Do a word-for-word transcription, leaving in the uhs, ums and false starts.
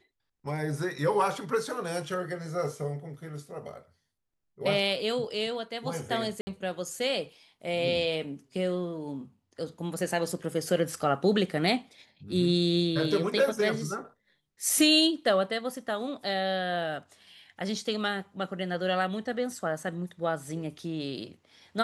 Mas eh, eu acho impressionante a organização com que eles trabalham. Eu acho É, eu, eu até vou um citar um exemplo. exemplo para você, Hum, é, que eu, eu, como você sabe, eu sou professora de escola pública, né? uhum. Deve E ter eu muito tenho exemplo, né? possibilidade. Sim, então, até vou citar um. eh, a gente tem uma, uma coordenadora lá muito abençoada, sabe? Muito boazinha que.